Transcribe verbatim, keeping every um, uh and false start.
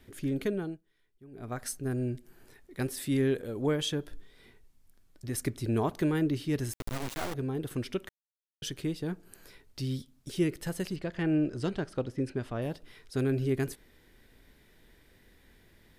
vielen Kindern, jungen Erwachsenen, ganz viel äh, Worship. Es gibt die Nordgemeinde hier, das ist die parochiale Gemeinde von Stuttgartische Kirche, die hier tatsächlich gar keinen Sonntagsgottesdienst mehr feiert, sondern hier ganz